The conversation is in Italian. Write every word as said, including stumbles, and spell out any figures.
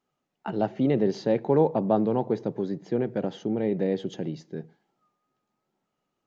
Alla fine del secolo abbandonò questa posizione per assumere idee socialiste.